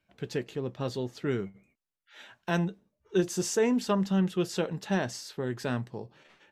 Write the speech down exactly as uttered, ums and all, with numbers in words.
particular puzzle through. And it's the same sometimes with certain tests, for example.